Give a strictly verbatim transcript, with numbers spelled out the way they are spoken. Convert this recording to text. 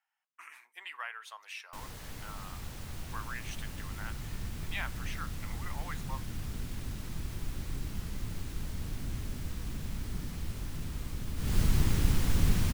indie writers on the show, and uh, we're really interested in doing that. And yeah, for sure. I mean, we always love it.